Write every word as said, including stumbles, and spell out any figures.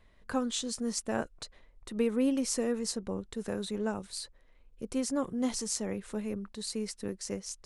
consciousness that, to be really serviceable to those he loves, it is not necessary for him to cease to exist.